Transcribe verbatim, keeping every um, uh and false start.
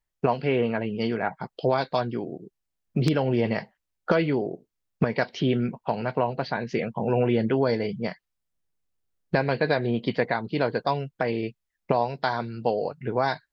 ร้องเพลงอะไรอย่างเงี้ยอยู่แล้วครับเพราะว่าตอนอยู่ที่โรงเรียนเนี่ยก็อยู่เหมือนกับทีมของนักร้องประสานเสียงของโรงเรียนด้วยอะไรอย่างเงี้ยแล้วมันก็จะมีกิจกรรมที่เราจะต้องไปร้องตามโบสถ์หรือว่า